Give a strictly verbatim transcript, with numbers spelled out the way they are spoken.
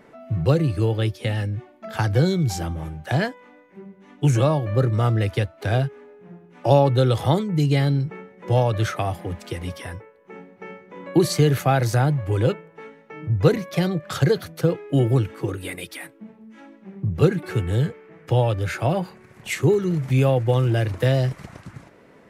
bir yo'q ekan qadim zamonda, uzoq bir mamlakatda Odilxon degan podshoh o'tgan ekan. U serfarzand bo'lib, bir kam qirqta o'g'il ko'rgan ekan. Bir kuni podshoh cho'l u biyobonlarda